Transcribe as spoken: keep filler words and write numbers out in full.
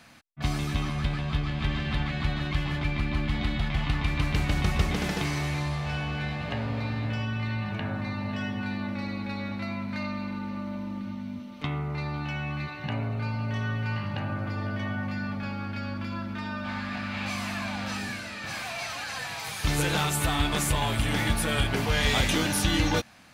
The last time I saw you, you turned away. I couldn't see you.